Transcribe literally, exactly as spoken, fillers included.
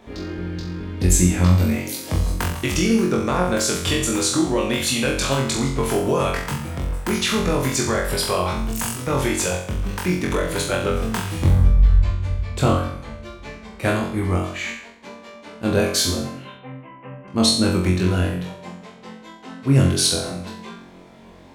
It's the harmony. If dealing with the madness of kids and the school run leaves you no time to eat before work, reach for a Belvita breakfast bar. Belvita, beat the breakfast bedlam. Time cannot be rushed, and excellence must never be delayed. We understand.